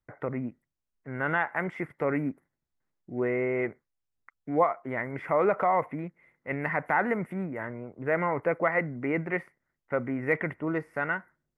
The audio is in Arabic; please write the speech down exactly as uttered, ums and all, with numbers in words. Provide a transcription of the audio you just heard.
الطريق، ان انا امشي في طريق و... و... يعني مش هقولك اقع فيه، ان هتعلم فيه. يعني زي ما قلت لك، واحد بيدرس فبيذاكر طول السنة،